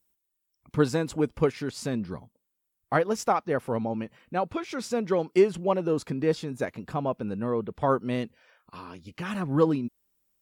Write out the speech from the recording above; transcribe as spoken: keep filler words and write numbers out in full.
presents with Pusher syndrome. All right, let's stop there for a moment. Now, Pusher syndrome is one of those conditions that can come up in the neuro department. Uh, you got to really